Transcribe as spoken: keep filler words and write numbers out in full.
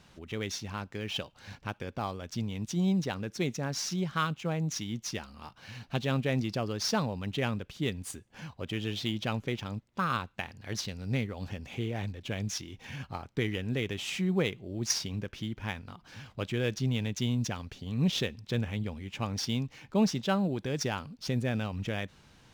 这位嘻哈歌手，他得到了今年金鹰奖的最佳嘻哈专辑奖啊！他这张专辑叫做《像我们这样的骗子》，我觉得这是一张非常大胆，而且呢内容很黑暗的专辑啊，对人类的虚伪无情的批判啊！我觉得今年的金鹰奖评审真的很勇于创新，恭喜张武得奖。现在呢，我们就来